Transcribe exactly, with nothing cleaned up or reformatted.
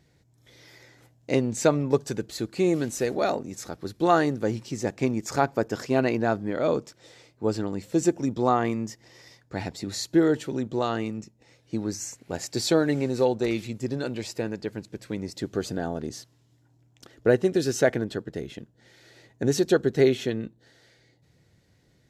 And some look to the Psukim and say, well, Yitzchak was blind. Vayiki zaken Yitzchak v'techyana einav mirot. He wasn't only physically blind, perhaps he was spiritually blind. He was less discerning in his old age. He didn't understand the difference between these two personalities. But I think there's a second interpretation. And this interpretation